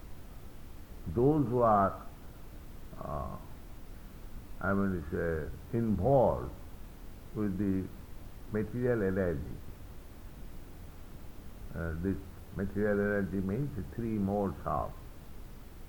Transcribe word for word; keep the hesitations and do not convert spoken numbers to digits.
those who are, uh, I mean, say, involved with the material energy. Uh, this material energy means the three modes of